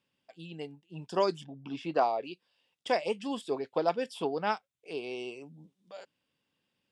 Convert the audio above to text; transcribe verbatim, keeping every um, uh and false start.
in introiti pubblicitari, cioè è giusto che quella persona, ehm, b